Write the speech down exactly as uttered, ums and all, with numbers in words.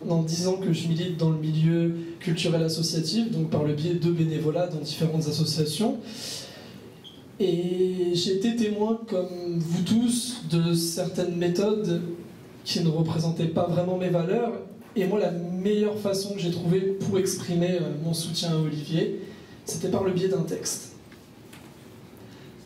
Pendant dix ans que je milite dans le milieu culturel associatif, donc par le biais de bénévolat dans différentes associations. Et j'ai été témoin, comme vous tous, de certaines méthodes qui ne représentaient pas vraiment mes valeurs. Et moi, la meilleure façon que j'ai trouvée pour exprimer mon soutien à Olivier, c'était par le biais d'un texte.